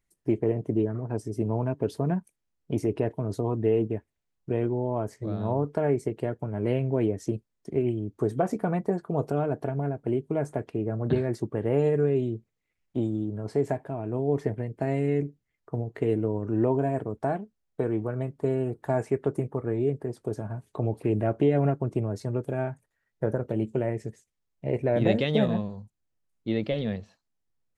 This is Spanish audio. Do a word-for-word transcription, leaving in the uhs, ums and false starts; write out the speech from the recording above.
diferentes, digamos, asesinó a una persona y se queda con los ojos de ella, luego asesinó a Wow. otra y se queda con la lengua y así. Y pues básicamente es como toda la trama de la película hasta que, digamos, llega el superhéroe y, y no sé, saca valor, se enfrenta a él, como que lo logra derrotar, pero igualmente cada cierto tiempo revive, entonces pues ajá, como que da pie a una continuación de otra, de otra película de esas. Es, la ¿Y verdad de qué es buena. año, y de qué año es?